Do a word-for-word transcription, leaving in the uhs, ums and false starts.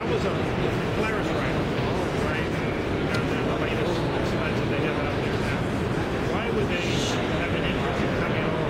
That was a Polaris rifle, right? They're the latest expensive they have out there now. Why would they have an interest in coming over